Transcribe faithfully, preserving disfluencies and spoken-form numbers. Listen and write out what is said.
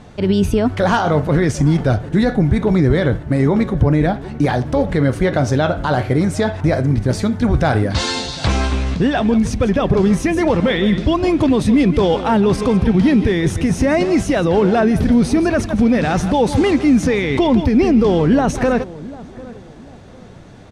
Servicio. Claro, pues vecinita, yo ya cumplí con mi deber. Me llegó mi cuponera y al toque me fui a cancelar a la gerencia de administración tributaria. La Municipalidad Provincial de Guarmey pone en conocimiento a los contribuyentes que se ha iniciado la distribución de las cuponeras dos mil quince, conteniendo las características